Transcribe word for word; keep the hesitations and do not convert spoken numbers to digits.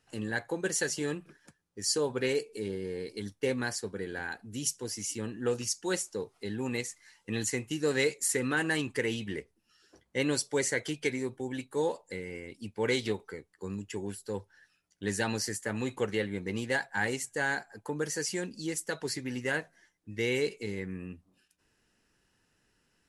en la conversación sobre eh, el tema, sobre la disposición, lo dispuesto el lunes en el sentido de semana increíble. Henos pues aquí, querido público, eh, y por ello que con mucho gusto les damos esta muy cordial bienvenida a esta conversación y esta posibilidad de eh,